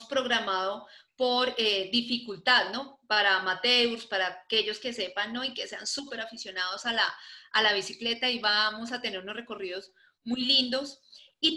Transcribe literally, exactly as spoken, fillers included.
programado por eh, dificultad, ¿no? Para amateurs, para aquellos que sepan, ¿no? Y que sean súper aficionados a la, a la bicicleta, y vamos a tener unos recorridos muy lindos. Y